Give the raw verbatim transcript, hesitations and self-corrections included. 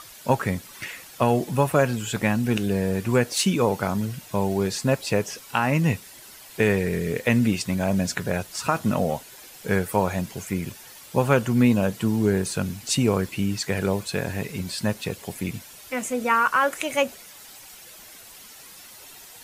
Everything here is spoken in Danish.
Okay. Og hvorfor er det, du så gerne vil... Øh, du er ti år gammel, og øh, Snapchats egne øh, anvisninger er, at man skal være tretten år øh, for at have en profil. Hvorfor er det, du mener, at du øh, som ti-årig pige skal have lov til at have en Snapchat-profil? Altså, jeg har aldrig rigtig